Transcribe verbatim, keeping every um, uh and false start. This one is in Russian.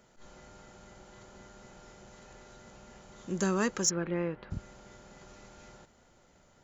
давай позволяют